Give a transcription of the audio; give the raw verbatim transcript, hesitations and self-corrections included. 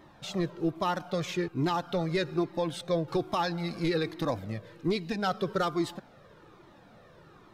Uparto się na tą jedną polską kopalnię i elektrownię. Nigdy na to Prawo i Sprawiedliwość